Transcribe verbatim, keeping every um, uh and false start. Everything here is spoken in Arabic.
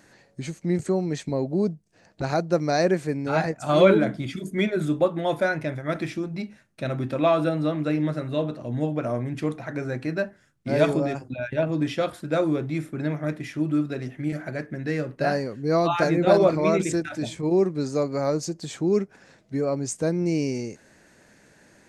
يشوف مين فيهم مش موجود، لحد ما عرف ان ع- واحد هقول فيهم. لك يشوف مين الضباط، ما هو فعلا كان في حمايه الشهود دي كانوا بيطلعوا زي نظام، زي مثلا ضابط او مخبر او امين شرطه حاجه زي كده، ياخد ال... ايوه ياخد الشخص ده ويوديه في برنامج حمايه الشهود ويفضل يحميه وحاجات من دي وبتاع. ايوه، بيقعد وقعد تقريبا يدور مين حوار اللي ست اختفى. شهور بالظبط، حوالي ست شهور بيبقى مستني